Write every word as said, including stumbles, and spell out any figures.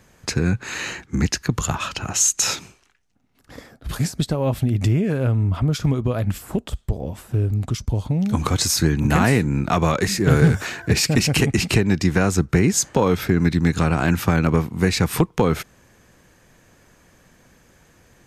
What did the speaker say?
mitgebracht hast. Du bringst mich da aber auf eine Idee. Ähm, haben wir schon mal über einen Football-Film gesprochen? Um Gottes Willen, nein. Aber ich, äh, ich, ich, ich, ich kenne diverse Baseball-Filme, die mir gerade einfallen. Aber welcher Football-Film?